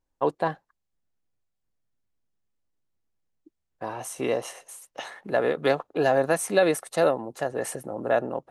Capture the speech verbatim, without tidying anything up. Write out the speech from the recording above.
Auta. Así es. La, ve- veo- la verdad sí la había escuchado muchas veces nombrar, ¿no?